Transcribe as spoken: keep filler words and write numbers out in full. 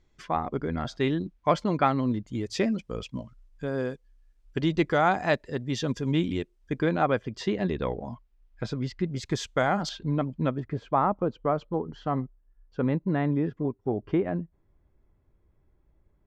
fra begynder at stille også nogle gange nogle lidt irriterende spørgsmål. Øh, fordi det gør, at, at vi som familie begynder at reflektere lidt over. Altså vi skal, vi skal spørge os, når, når vi skal svare på et spørgsmål, som, som enten er en lille smule provokerende,